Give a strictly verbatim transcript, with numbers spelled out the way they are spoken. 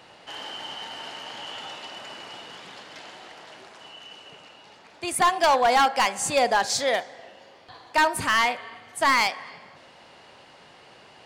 第三个我要感谢的是，刚才在